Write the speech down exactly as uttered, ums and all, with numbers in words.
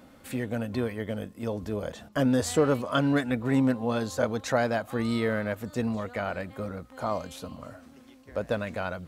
if you're going to do it, you're going to, you'll do it. And this sort of unwritten agreement was I would try that for a year, and if it didn't work out, I'd go to college somewhere. But then I got a